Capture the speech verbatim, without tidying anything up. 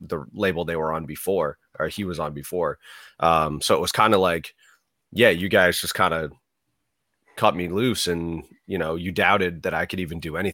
the label they were on before, or he was on before. Um, so it was kind of like, yeah, you guys just kind of cut me loose, and, you know, you doubted that I could even do anything.